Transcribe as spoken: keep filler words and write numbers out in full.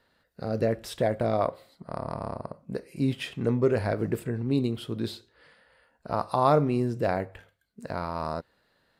uh, that strata, uh, each number have a different meaning. So this uh, R means that uh,